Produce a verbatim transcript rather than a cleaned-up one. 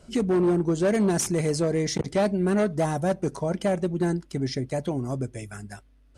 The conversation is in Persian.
که بنیانگذار نسل هزاره شرکت من را دعوت به کار کرده بودند که به شرکت آنها بپیوندم.